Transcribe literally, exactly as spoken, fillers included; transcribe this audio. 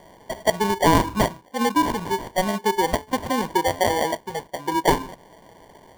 stabilità, ma come dice giustamente te, ma che significa la stabilità?